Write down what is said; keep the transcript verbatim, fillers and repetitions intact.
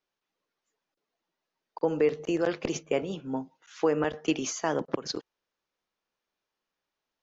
Convertido al cristianismo, fue martirizado por su fe.